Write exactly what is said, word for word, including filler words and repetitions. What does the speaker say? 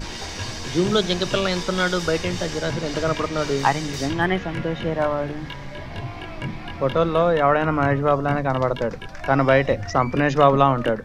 Zoom లో జింక పిల్ల ఎంత ఉన్నాడు, బయట ఏంటి జిరాఫీ ఎంత కనపడుతున్నాడు? అరే నిజంగానే సంతోష్ వాడు. ఫోటోల్లో ఎవడైనా మహేష్ బాబులానే కనబడతాడు, కానీ బయటే సంపనేష్ బాబులా ఉంటాడు.